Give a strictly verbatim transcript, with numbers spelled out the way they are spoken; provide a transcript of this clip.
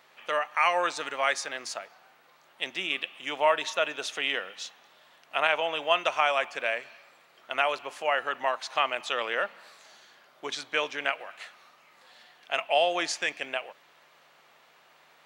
There are hours of advice and insight. Indeed, you've already studied this for years. And I have only one to highlight today, and that was before I heard Mark's comments earlier, which is build your network. And always think in network.